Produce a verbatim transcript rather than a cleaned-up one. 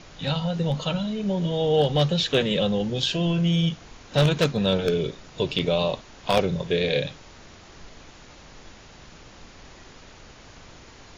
いやーでも辛いものを、まあ確かにあの、無性に食べたくなる時があるので、